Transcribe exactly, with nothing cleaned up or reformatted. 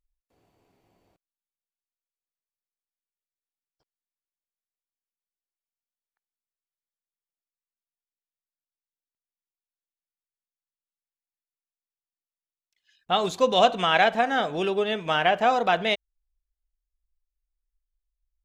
हाँ, उसको बहुत मारा था ना, वो लोगों ने मारा था और बाद में